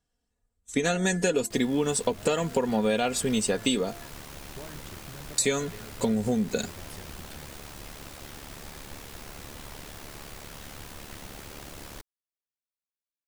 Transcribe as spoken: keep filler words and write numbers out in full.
Finalmente los tribunos optaron por moderar su iniciativa, acción conjunta.